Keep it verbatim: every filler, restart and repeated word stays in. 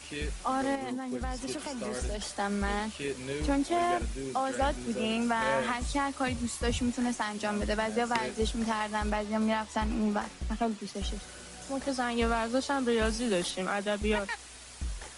آره من یه ورزش رو خیلی دوست داشتم من، چون که آزاد بودیم و هر کی هر کاری دوست داشت میتونست انجام بده. بعضیا ورزش میکردن، بعضیا میرفتن اون ور. من خیلی دوست داشتم. ما که زنگ ورزش هم ریاضی داشتیم، ادبیات.